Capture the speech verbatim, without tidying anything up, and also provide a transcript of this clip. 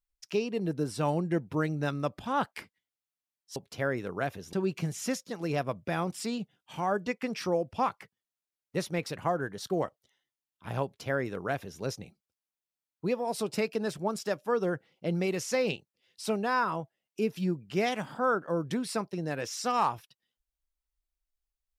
skate into the zone to bring them the puck. So Terry, the ref, is so we consistently have a bouncy, hard to control puck. This makes it harder to score. I hope Terry, the ref, is listening. We have also taken this one step further and made a saying. So now, if you get hurt or do something that is soft,